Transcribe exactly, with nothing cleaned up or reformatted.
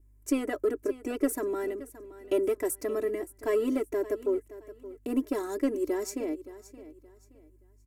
ചെയ്ത ഒരു പ്രത്യേക സമ്മാനം എന്റെ കസ്റ്റമറിന് കയ്യിലെത്താത്തപ്പോൾ എനിക്ക് ആകെ നിരാശയായി.